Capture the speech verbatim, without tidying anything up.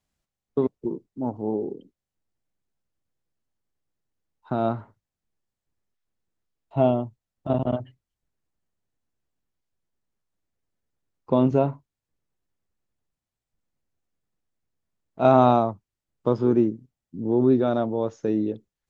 तो ओहो। हाँ हाँ हाँ हाँ। कौन सा? आ पसूरी। वो भी गाना बहुत सही है।